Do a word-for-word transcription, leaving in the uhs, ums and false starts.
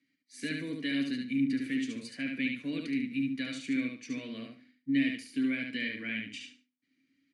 Several thousand individuals have been caught in industrial trawler nets throughout their range.